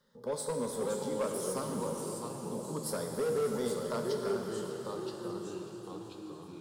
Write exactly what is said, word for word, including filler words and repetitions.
Poslovno surađivati sa mnom, ukucaj w w w tačka